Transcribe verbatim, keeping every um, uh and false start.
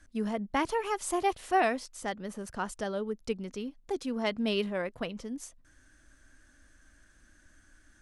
"You had better have said at first," said Missus Costello with dignity, "that you had made her acquaintance."